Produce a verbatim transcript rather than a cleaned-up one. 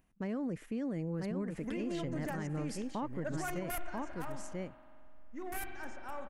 My only feeling was mortification at my most awkward mistake. Awkward mistake. You want us out.